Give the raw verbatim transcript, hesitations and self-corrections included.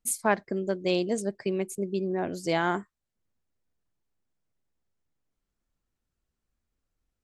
Biz farkında değiliz ve kıymetini bilmiyoruz ya.